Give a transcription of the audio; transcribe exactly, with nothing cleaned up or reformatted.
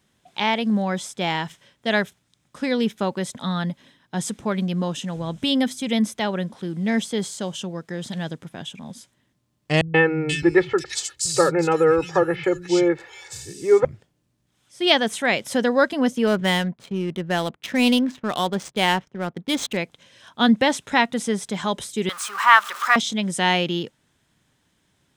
adding more staff that are clearly focused on uh, supporting the emotional well-being of students. That would include nurses, social workers, and other professionals. And the district's starting another partnership with U of M. So yeah, that's right. So they're working with U of M to develop trainings for all the staff throughout the district on best practices to help students who have depression, anxiety,